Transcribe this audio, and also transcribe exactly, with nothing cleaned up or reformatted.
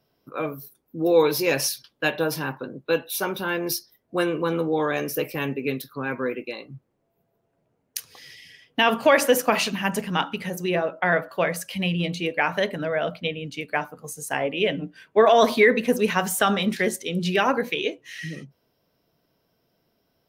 of wars, yes, that does happen. But sometimes when, when the war ends, they can begin to collaborate again. Now, of course, this question had to come up because we are, are, of course, Canadian Geographic and the Royal Canadian Geographical Society, and we're all here because we have some interest in geography. Mm-hmm.